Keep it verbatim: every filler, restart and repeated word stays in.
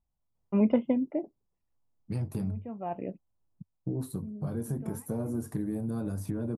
mucha gente Bien, en entiendo. muchos barrios. Justo, Mm, parece que Lo estás describiendo a la ciudad de